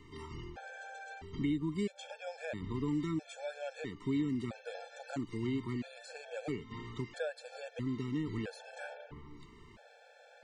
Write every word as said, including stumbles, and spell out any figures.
미국이 최종해 노동당 중앙위원회 부위원장 등 북한 고위 관리 세 명을 독자 제재 명단에 올렸습니다.